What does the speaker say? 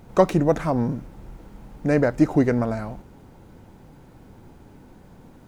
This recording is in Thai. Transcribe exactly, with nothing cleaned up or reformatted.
ก็คิดว่าทำในแบบที่คุยกันมาแล้ว